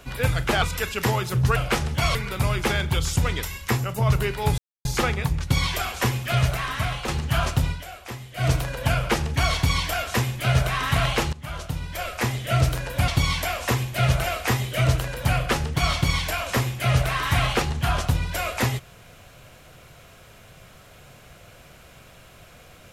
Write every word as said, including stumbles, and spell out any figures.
In a cast, get your boys a break. Sing the noise and just swing it. And party people, sing it.